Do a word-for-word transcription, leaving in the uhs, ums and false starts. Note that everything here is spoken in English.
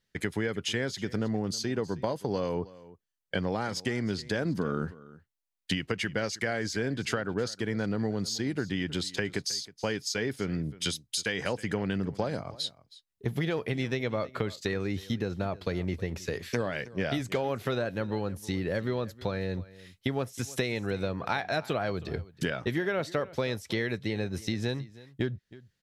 Like if we have a chance to get the number one seed over Buffalo and the last game is Denver, do you put your best guys in to try to risk getting that number one seed, or do you just take it, play it safe and just stay healthy going into the playoffs? If we know anything about Coach Staley, he does not play anything safe. Right. Yeah. He's going for that number one seed. Everyone's playing. He wants to stay in rhythm. I, that's what I would do. Yeah. If you're going to start playing scared at the end of the season, you're